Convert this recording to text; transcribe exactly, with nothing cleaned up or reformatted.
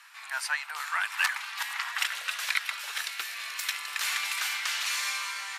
That's how you do it right there.